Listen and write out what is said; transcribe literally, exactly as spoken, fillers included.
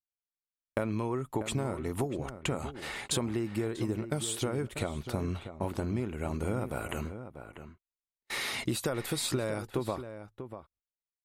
En mörk och knölig vårta som ligger i den östra utkanten av den myllrande övärlden. Istället för slät och vatten